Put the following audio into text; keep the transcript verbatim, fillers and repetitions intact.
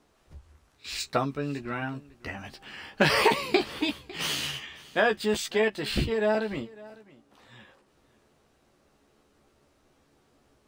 Stomping the ground. Damn it. That just scared the shit out of me.